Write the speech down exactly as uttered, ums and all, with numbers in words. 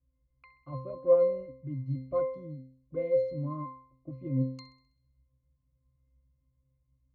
Afɛn koraa nu be di paki kpɛɛ suma kofienu.